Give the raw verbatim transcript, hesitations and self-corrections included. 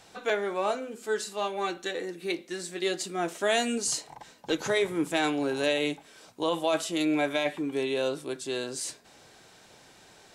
What's up, everyone? First of all, I want to dedicate this video to my friends, the Craven family. They love watching my vacuum videos, which is